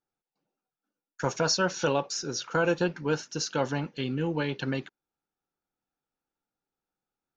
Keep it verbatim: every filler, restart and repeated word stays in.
Professor Phillips is credited with discovering a new way to make